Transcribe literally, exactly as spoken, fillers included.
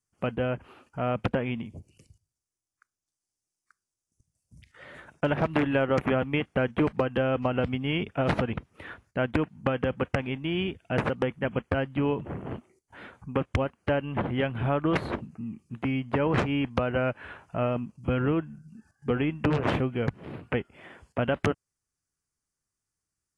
pada uh, petang ini. Alhamdulillah Rabbil Alamin. Tajuk pada malam ini, uh, sorry, tajuk pada petang ini uh, sebaiknya bertajuk perbuatan yang harus dijauhi pada uh, berud, berindu syurga. Baik, pada